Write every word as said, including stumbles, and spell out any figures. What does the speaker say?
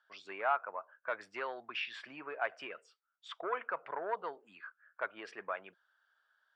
За Иакова, как сделал бы счастливый отец. Сколько продал их, как если бы они